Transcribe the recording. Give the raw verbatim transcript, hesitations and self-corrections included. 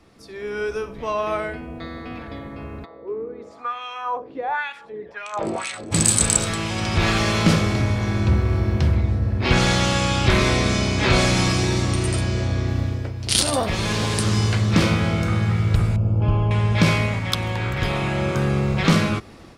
To the bar, we smoke after dark.